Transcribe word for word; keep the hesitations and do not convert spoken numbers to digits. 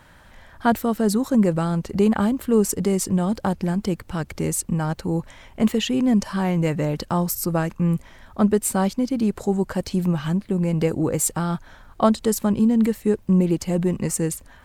hat vor Versuchen gewarnt, den Einfluss des Nordatlantikpaktes NATO in verschiedenen Teilen der Welt auszuweiten und bezeichnete die provokativen Handlungen der U S A und des von ihnen geführten Militärbündnisses